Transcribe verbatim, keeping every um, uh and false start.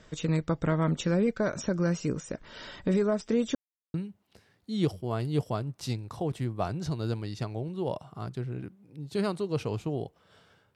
по правам человека согласился. Вела встречу 一环一环紧扣去完成的这么一项工作啊，就是你就像做个手术，